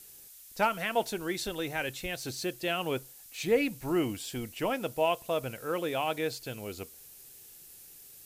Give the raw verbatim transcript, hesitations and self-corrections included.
Tom Hamilton recently had a chance to sit down with Jay Bruce, who joined the ball club in early August and was a